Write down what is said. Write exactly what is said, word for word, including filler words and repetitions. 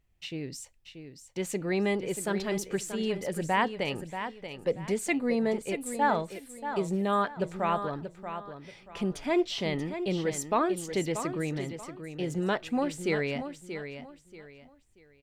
Shoes. Shoes. Disagreement, Disagreement is sometimes is perceived, sometimes as, a perceived as a bad thing, but disagreement, but disagreement itself, itself is not the problem. The problem. Contention, Contention in response, in response to, disagreement to disagreement is much more serious.